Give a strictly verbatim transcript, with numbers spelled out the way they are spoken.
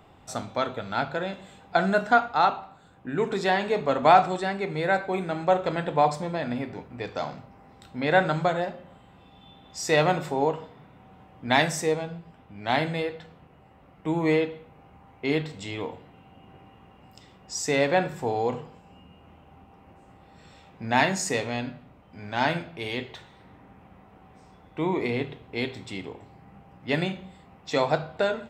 संपर्क ना करें, अन्यथा आप लुट जाएंगे, बर्बाद हो जाएंगे। मेरा कोई नंबर कमेंट बॉक्स में मैं नहीं देता हूँ। मेरा नंबर है seven four nine seven nine eight to eight eight zero, seven four nine seven nine eight to eight eight zero, यानी चौहत्तर